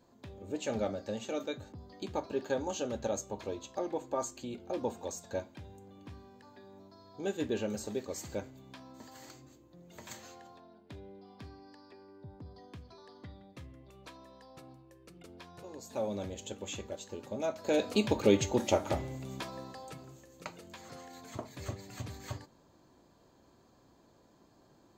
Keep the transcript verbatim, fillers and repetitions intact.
Wyciągamy ten środek i paprykę możemy teraz pokroić albo w paski, albo w kostkę. My wybierzemy sobie kostkę. Zostało nam jeszcze posiekać tylko natkę i pokroić kurczaka.